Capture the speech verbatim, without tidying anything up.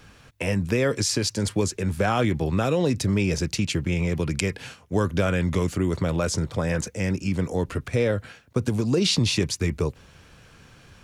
And their assistance was invaluable, not only to me as a teacher being able to get work done and go through with my lesson plans and even or prepare, but the relationships they built.